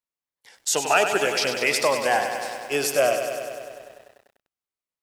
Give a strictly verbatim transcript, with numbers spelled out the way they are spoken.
So my prediction, based on that, is that